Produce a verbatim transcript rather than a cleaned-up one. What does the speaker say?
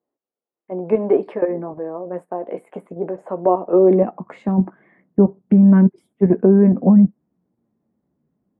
Hani günde iki öğün oluyor vesaire. Eskisi gibi sabah, öğle, akşam yok bilmem bir sürü öğün. on